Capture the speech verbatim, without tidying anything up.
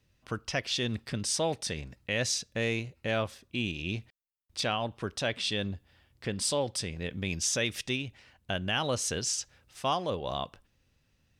Protection Consulting, S A F E, Child Protection Consulting. It means safety, analysis, follow-up,